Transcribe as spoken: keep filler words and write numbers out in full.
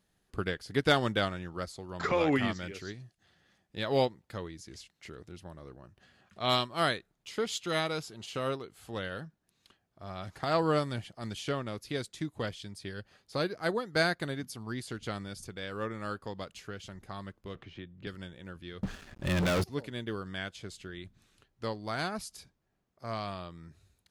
predict. So get that one down on your WrestleRumble dot com entry. Yeah, well, co-easy is true. There's one other one. Um, all right, Trish Stratus and Charlotte Flair. Uh, Kyle wrote on the on the show notes. He has two questions here. So I, I went back and I did some research on this today. I wrote an article about Trish on Comic Book because she had given an interview, and I was looking into her match history. The last, um,